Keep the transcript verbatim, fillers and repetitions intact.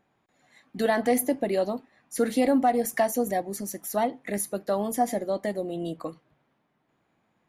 Durante este período, surgieron varios casos de abuso sexual respecto a un sacerdote dominico.